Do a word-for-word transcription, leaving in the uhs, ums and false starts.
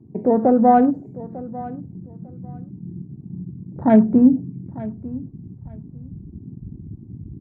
total balls, total balls, total balls, thirty, thirty, thirty.